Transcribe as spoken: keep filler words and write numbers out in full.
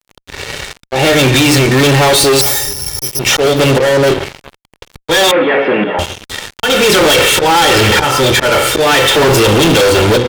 By having bees in greenhouses, a controlled environment, well, yes and no. Honeybees are like flies and constantly try to fly towards the windows and whip